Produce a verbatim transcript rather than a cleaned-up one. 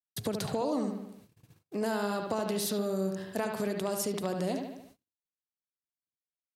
спортхолом на, по адресу Раковары двадцать два Д.